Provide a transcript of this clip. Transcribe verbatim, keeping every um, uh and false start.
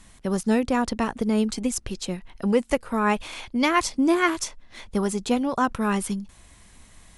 There was no doubt about the name to this picture, and with the cry, "Nat! Nat!" there was a general uprising.